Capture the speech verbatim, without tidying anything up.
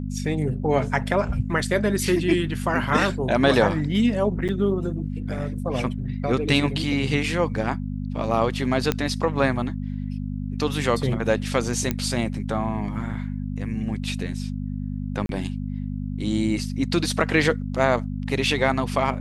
Sim, pô, aquela. Mas tem a D L C de, de Far Harbor, É a pô, melhor. ali é o brilho do, do, da- do Fallout, né? Aquela Eu D L C tenho ali é muito que boa. rejogar Fallout, mas eu tenho esse problema, né? Em todos os jogos, na Sim. verdade, de fazer cem por cento. Então, ah, é muito extenso também. E, e tudo isso pra querer, jo- pra querer chegar no Far,